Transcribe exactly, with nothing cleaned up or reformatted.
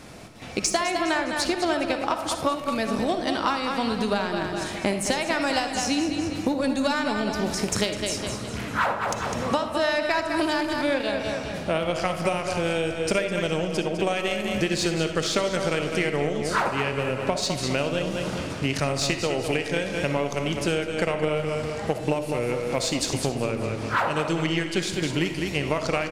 Ik sta hier vandaag op Schiphol en ik heb afgesproken met Ron en Arjen van de douane. En zij gaan mij laten zien hoe een douanehond wordt getraind. Wat uh, gaat er vandaag gebeuren? Uh, we gaan vandaag uh, trainen met een hond in opleiding. Dit is een uh, personengerelateerde hond. Die hebben een passieve melding. Die gaan zitten of liggen en mogen niet uh, krabben of blaffen als ze iets gevonden hebben. En dat doen we hier tussen het publiek in wachtrij.